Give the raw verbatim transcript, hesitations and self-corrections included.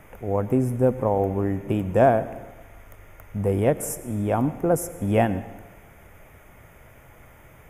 what is the probability that the x m plus n